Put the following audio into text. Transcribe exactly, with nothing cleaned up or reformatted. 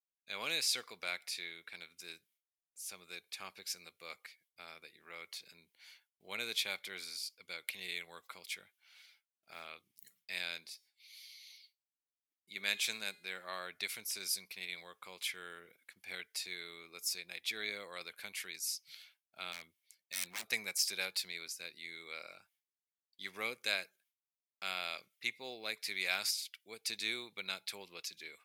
I want to circle back to kind of the some of the topics in the book uh, that you wrote, and one of the chapters is about Canadian work culture, uh, and you mentioned that there are differences in Canadian work culture compared to, let's say, Nigeria or other countries. Um, and one thing that stood out to me was that you uh, you wrote that uh, people like to be asked what to do, but not told what to do.